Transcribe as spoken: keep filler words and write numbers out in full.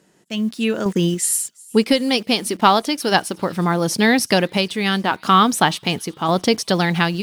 Thank you, Elise. We couldn't make Pantsuit Politics without support from our listeners. Go to patreon.com slash pantsuitpolitics to learn how you